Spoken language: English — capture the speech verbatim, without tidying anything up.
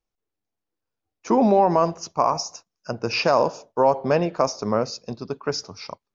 Two more months passed, and the shelf brought many customers into the crystal shop.